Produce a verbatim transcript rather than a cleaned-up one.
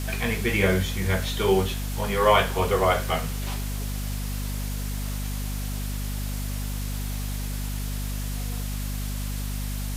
any videos you have stored on your iPod or iPhone.